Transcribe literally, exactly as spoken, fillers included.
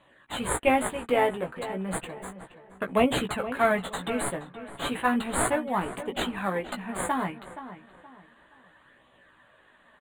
She scarcely dared look at her mistress, but when she took courage to do so, she found her so white that she hurried to her side.